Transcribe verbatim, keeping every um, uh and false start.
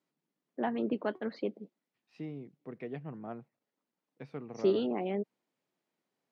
las veinticuatro siete. Sí, porque allá es normal. Eso es lo raro. Sí, allá